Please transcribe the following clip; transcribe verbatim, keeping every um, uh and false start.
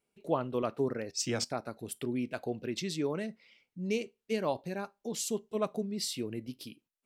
quando la torre sia stata costruita con precisione, né per opera o sotto la commissione di chi.